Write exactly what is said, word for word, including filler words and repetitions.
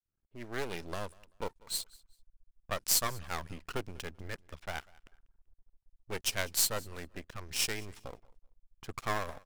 He really loved books, but somehow he couldn't admit the fact, which had suddenly become shameful to Carl.